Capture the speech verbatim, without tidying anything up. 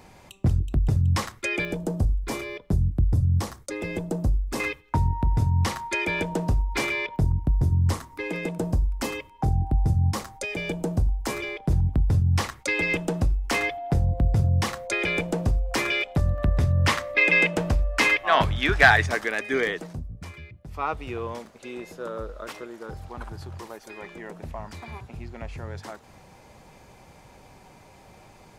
No, you guys are gonna do it. Fabio, he's uh, actually the, one of the supervisors right here at the farm, uh-huh. and he's gonna show us how.